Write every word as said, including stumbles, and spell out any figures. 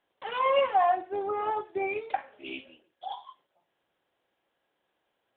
I have the world, baby.